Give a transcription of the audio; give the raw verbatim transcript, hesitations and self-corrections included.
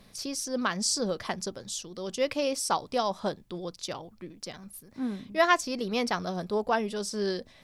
其实蛮适合看这本书的，我觉得可以少掉很多焦虑这样子。嗯，因为它其实里面讲的很多关于就是